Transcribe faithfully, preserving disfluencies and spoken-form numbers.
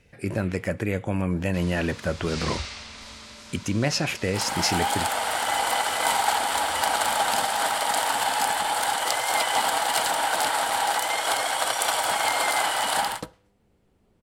Ήταν δεκατρία κόμμα μηδέν εννιά λεπτά του ευρώ. Οι τιμές αυτές της ηλεκτρικής...